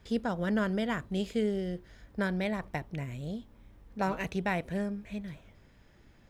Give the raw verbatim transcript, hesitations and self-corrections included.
ที่บอกว่านอนไม่หลับนี่คือนอนไม่หลับแบบไหนลองอธิบายเพิ่มให้หน่อย